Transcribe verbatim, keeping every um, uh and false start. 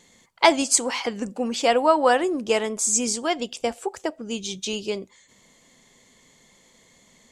ad ittweḥḥed deg umkerwawer inegren n tzizwa deg tafukt akked yijeǧǧigen.